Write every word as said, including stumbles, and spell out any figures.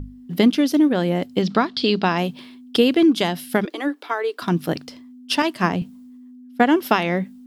Adventures in Aurelia is brought to you by Gabe and Jeff from Inter-Party Conflict, Chai Kai, Fred on Fire,